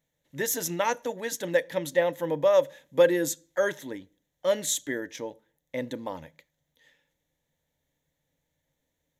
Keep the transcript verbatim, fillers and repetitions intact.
This is not the wisdom that comes down from above, but is earthly, unspiritual, and demonic.